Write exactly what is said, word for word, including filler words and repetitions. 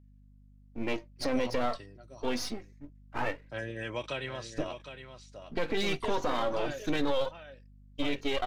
めちゃめちゃ美味しいです。はい。えー、わかりました。わかりました。逆に、コウさん、あの、おすすめの家系